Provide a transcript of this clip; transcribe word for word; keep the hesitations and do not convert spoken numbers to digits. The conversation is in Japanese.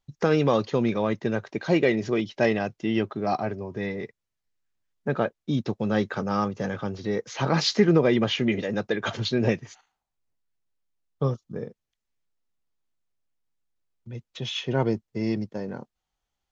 一旦今は興味が湧いてなくて、海外にすごい行きたいなっていう意欲があるので、なんかいいとこないかな、みたいな感じで、探してるのが今趣味みたいになってるかもしれないです。そうですね。めっちゃ調べて、みたいな。